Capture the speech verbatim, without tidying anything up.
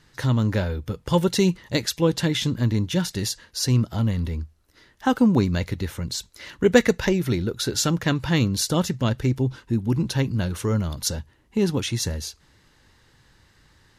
come and go, but poverty, exploitation and injustice seem unending. How can we make a difference? Rebecca Pavley looks at some campaigns started by people who wouldn't take no for an answer. Here's what she says.